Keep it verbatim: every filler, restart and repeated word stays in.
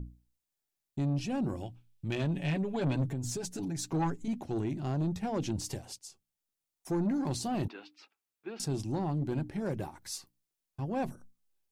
In general, men and women consistently score equally on intelligence tests. For neuroscientists, this has long been a paradox. However,